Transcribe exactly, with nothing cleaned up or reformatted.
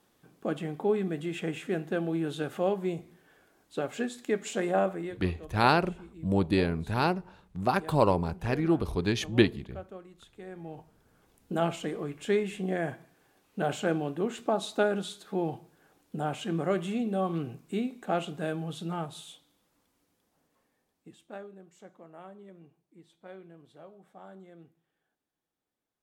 Podziękujmy dzisiaj świętemu Józefowi za wszystkie przejawy jego بهتر، مدرنتر و کارآمدتری رو به خودش بگیره. naszej ojczyźnie, naszemu duszpasterstwu, naszym rodzinom i każdemu z nas. I z pełnym przekonaniem i z pełnym zaufaniem